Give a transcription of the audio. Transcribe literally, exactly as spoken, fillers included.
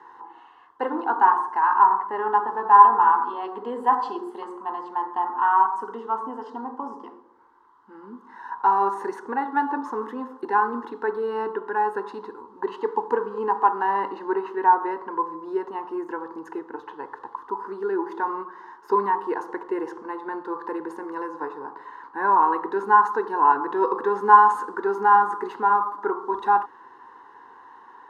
První otázka, kterou na tebe, Báro, mám, je, kdy začít s risk managementem a co když vlastně začneme pozdě? Hmm. A s risk managementem samozřejmě v ideálním případě je dobré začít, když tě poprvé napadne, že budeš vyrábět nebo vyvíjet nějaký zdravotnický prostředek. Tak v tu chvíli už tam jsou nějaké aspekty risk managementu, které by se měly zvažovat. No jo, ale kdo z nás to dělá? Kdo, kdo, z nás, kdo z nás, když má pro počát